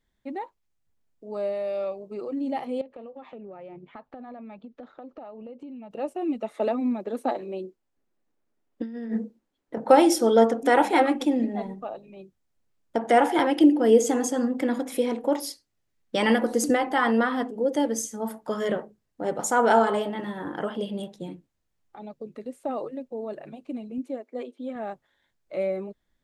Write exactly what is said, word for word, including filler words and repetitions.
كده. و- وبيقول لي لا هي كلغة حلوة يعني، حتى انا لما جيت دخلت اولادي المدرسة مدخلاهم مدرسة الماني. مم. طب كويس والله. طب في تعرفي مدارس اماكن فيها لغة الماني. طب تعرفي اماكن كويسة مثلا ممكن اخد فيها الكورس؟ يعني انا كنت بصي سمعت عن معهد جوتا بس هو في القاهرة، وهيبقى صعب قوي عليا ان انا اروح لهناك يعني. انا كنت لسه هقولك، هو الاماكن اللي انت هتلاقي فيها آه،